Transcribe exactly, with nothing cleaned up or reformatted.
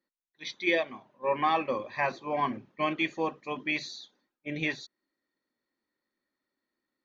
Cristiano Ronaldo has won twenty-four trophies in his